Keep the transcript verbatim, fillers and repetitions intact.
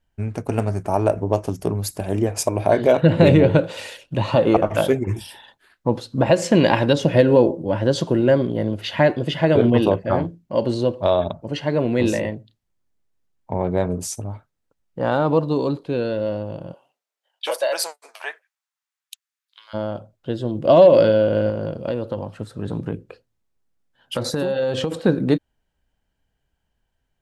ان انت كل ما تتعلق ببطل تقول مستحيل يحصل له حاجة بيموت. ايوه، ده حقيقة فعلا. حرفيا. هو بس- بحس ان احداثه حلوه واحداثه كلها يعني مفيش حاجه مفيش حاجه غير ممله، متوقعة. فاهم؟ اه بالظبط، اه. مفيش حاجه ممله بس يعني. هو جامد الصراحة. يعني انا برضو قلت آه، شفت ارسم بريك؟ آه بريزون اه آه، ايوه طبعا شفت بريزون بريك. بس شفته. آه، شفت جيت